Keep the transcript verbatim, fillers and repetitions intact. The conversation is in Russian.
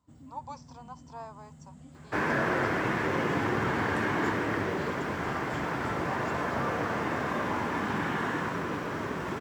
Ну, быстро настраивается.